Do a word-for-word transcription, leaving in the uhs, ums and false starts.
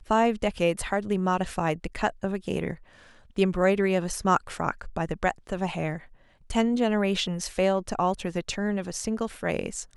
Five decades hardly modified the cut of a gaiter, the embroidery of a smock frock by the breadth of a hair. Ten generations failed to alter the turn of a single phrase.